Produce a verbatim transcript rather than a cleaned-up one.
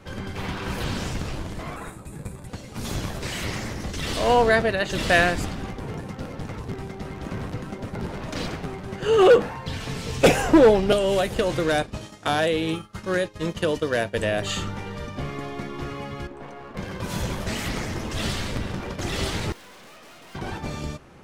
Oh, Rapidash is fast. Oh no, I killed the Rap. I crit and killed the Rapidash.